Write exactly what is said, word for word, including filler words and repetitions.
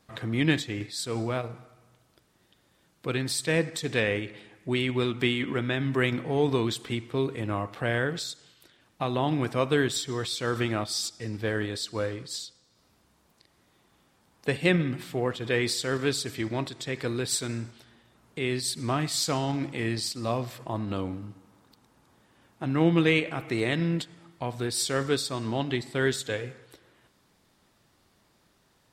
community so well. But instead today we will be remembering all those people in our prayers, along with others who are serving us in various ways. The hymn for today's service, if you want to take a listen, is "My Song is Love Unknown." And normally at the end of this service on Maundy Thursday,